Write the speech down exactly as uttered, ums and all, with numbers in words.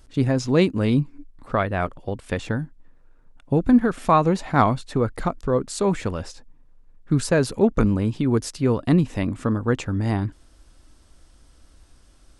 "She has lately," cried out old Fisher, "opened her father's house to a cutthroat socialist, who says openly he would steal anything from a richer man."